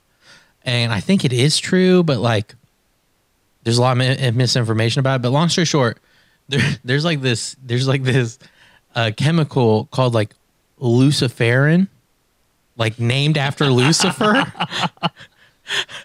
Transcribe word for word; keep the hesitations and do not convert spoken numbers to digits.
And I think it is true, but like there's a lot of misinformation about it. But long story short, there, there's like this, there's like this uh, chemical called like luciferin, like named after Lucifer.